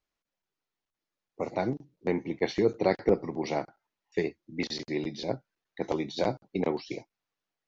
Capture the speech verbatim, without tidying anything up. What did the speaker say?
Per tant, la implicació tracta de proposar, fer, visibilitzar, catalitzar i negociar.